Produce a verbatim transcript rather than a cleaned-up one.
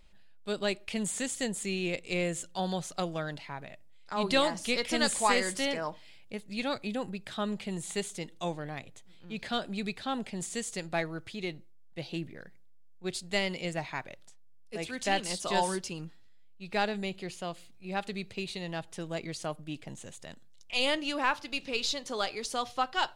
But like consistency is almost a learned habit. Oh, you don't yes. get it's consistent. An acquired skill. If you don't, you don't become consistent overnight. Mm-mm. You come, you become consistent by repeated behavior, which then is a habit. It's like, routine. It's just, all routine. You got to make yourself, you have to be patient enough to let yourself be consistent. And you have to be patient to let yourself fuck up.